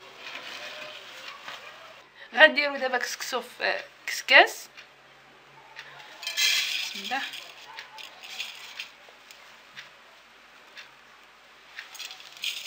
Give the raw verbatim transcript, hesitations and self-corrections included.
غنديرو دابا كسكسو في كسكاس. بسم الله.